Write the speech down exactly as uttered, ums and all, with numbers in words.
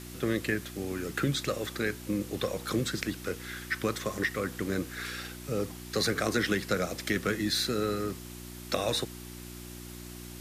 geht, wo ja Künstler auftreten oder auch grundsätzlich bei Sportveranstaltungen, dass ein ganz ein schlechter Ratgeber ist, da so